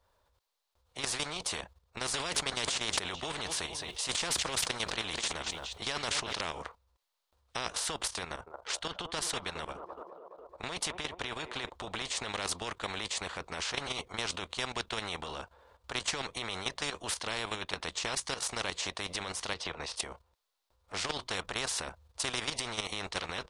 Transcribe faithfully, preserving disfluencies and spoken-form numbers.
Извините, называть меня чьей-то любовницей сейчас просто неприлично. Я ношу траур. А, собственно, что тут особенного? Мы теперь привыкли к публичным разборкам личных отношений между кем бы то ни было. Причем именитые устраивают это часто с нарочитой демонстративностью. Желтая пресса, телевидение и интернет